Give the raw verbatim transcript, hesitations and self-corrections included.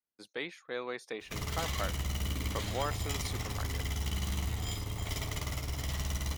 Base railway station car park from Morrisons Supermarket.